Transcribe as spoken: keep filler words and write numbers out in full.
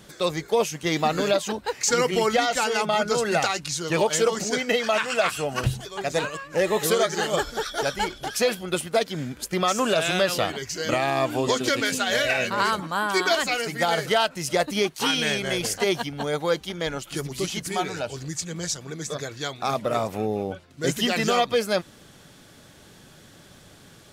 Το δικό σου και η μανούλα σου. Ξέρω πολύ καλά που είναι το σπιτάκι σου. Και εγώ ξέρω πού είναι η μανούλα σου όμως. Εγώ ξέρω ακριβώς. Γιατί ξέρεις που είναι το σπιτάκι μου. Στη μανούλα σου μέσα. Μπράβο. Όχι και μέσα, ε. Στην καρδιά της, γιατί εκεί είναι η στέγη μου. Εγώ εκεί μένω. Στην ψυχή της μανούλας. Ο Δημήτρης είναι μέσα μου, είναι μέσα στην καρδιά μου. Α, μπράβο. Εκεί την ώρα πες να.